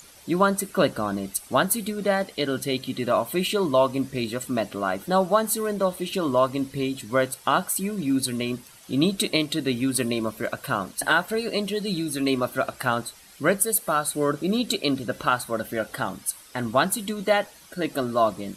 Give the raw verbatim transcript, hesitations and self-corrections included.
You want to click on it. Once you do that, it'll take you to the official login page of MetLife. Now once you're in the official login page where it asks you username, you need to enter the username of your account. After you enter the username of your account, where it says password, you need to enter the password of your account. And once you do that, click on login.